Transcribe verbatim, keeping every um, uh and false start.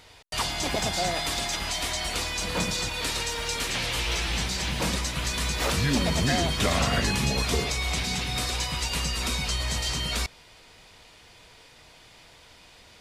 You will die, mortal.